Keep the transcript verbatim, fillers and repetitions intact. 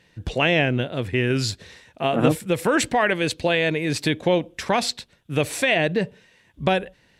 plan of his. Uh, uh-huh. the, the first part of his plan is to, quote, trust the Fed, but